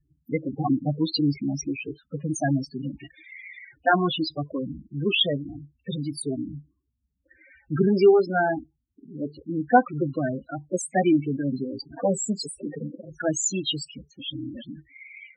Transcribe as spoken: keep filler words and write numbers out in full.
Это там, допустим, если нас слушают потенциальные студенты. Там очень спокойно, душевно, традиционно. Грандиозно, вот, не как в Дубае, а по старинке грандиозно. Классически грандиозно. Классически, совершенно верно.